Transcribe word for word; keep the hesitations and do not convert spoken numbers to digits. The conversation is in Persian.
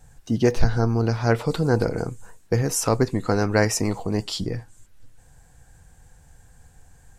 دیگه تحمل حرفاتو ندارم. بهت ثابت میکنم رئیس این خونه کیه.